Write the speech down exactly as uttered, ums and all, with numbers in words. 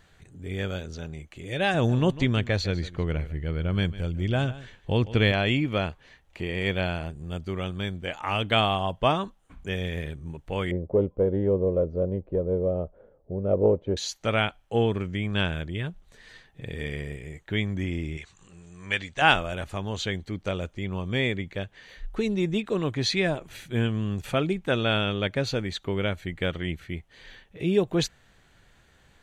di Eva Zanicchi. Era un'ottima casa discografica, veramente, al di là, oltre a Iva, che era naturalmente Agapa, e poi in quel periodo la Zanicchi aveva una voce straordinaria, e quindi meritava, era famosa in tutta Latino America. Quindi dicono che sia um, fallita la, la casa discografica Riffi. E io questo